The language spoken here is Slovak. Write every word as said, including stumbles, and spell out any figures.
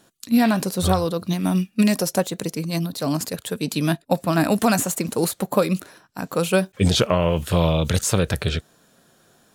Ja na toto žalúdok nemám. Mne to stačí pri tých nehnuteľnostiach, čo vidíme. Úplne, úplne sa s týmto uspokojím. Akože. Ináč v predstave také, že